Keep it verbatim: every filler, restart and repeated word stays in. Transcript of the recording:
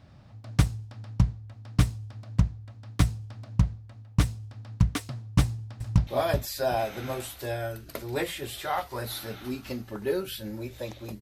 Well, it's uh, the most uh, delicious chocolates that we can produce, and we think we